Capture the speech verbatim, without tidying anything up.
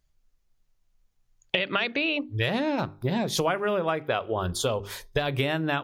It might be. Yeah, yeah. So I really like that one. So that, again, that